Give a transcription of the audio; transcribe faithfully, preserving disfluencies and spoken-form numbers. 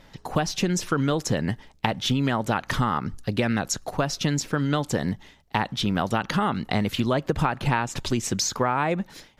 questions for milton at gmail dot com. Again, that's questions for milton at gmail dot com. And if you like the podcast, please subscribe